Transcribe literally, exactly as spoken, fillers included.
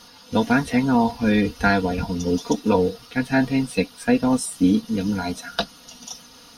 老闆請我去大圍紅梅谷路間餐廳食西多士飲奶茶